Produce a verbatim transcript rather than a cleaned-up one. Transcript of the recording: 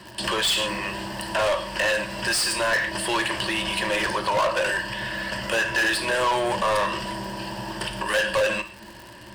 pushing out, and this is not fully complete. You can make it look a lot better, but there's no um, red button